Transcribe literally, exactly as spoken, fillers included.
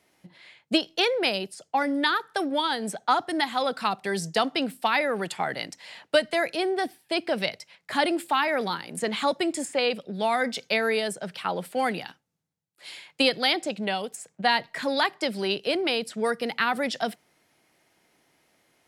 The inmates are not the ones up in the helicopters dumping fire retardant, but they're in the thick of it, cutting fire lines and helping to save large areas of California. The Atlantic notes that collectively, inmates work an average of